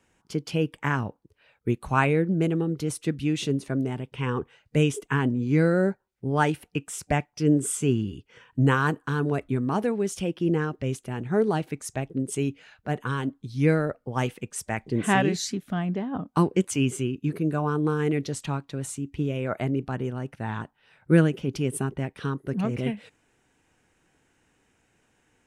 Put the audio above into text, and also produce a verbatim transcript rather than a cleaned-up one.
to take out required minimum distributions from that account based on your life expectancy, not on what your mother was taking out based on her life expectancy, but on your life expectancy. How does she find out? Oh, it's easy. You can go online or just talk to a C P A or anybody like that. Really, K T, it's not that complicated. Okay.